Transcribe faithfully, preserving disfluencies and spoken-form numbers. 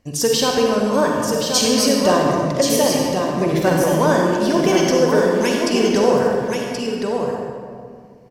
Of shopping online, so choose your diamond and set it. When you find the one, you'll get it delivered right to your door. Right to your door.